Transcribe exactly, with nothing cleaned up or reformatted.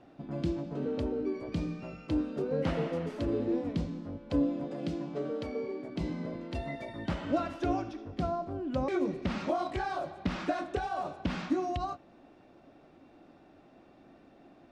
Why don't you come along? You walk out that door. You walk.